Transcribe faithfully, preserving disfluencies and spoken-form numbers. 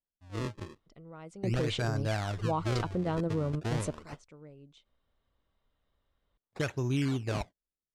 and rising occasionally, walked up and down the room and suppressed rage. Can't believe that